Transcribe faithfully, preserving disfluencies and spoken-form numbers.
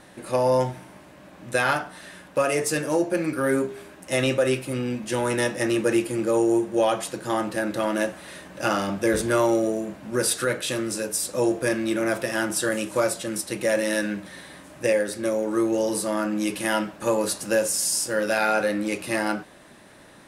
you call that. But it's an open group. Anybody can join it. Anybody can go watch the content on it. Um, there's no restrictions. It's open. You don't have to answer any questions to get in. There's no rules on you can't post this or that, and you can't